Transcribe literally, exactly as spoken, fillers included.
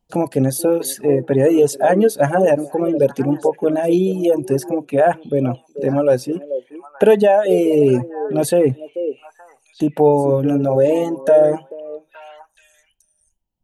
como que en estos, eh, periodo de diez años, ajá, dejaron como de invertir un poco en la I A, entonces como que, ah, bueno, démoslo así. Pero ya, eh, no sé, tipo los noventa,